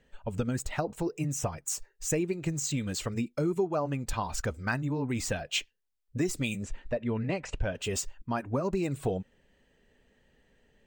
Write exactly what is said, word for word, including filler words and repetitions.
of the most helpful insights, saving consumers from the overwhelming task of manual research. This means that your next purchase might well be informed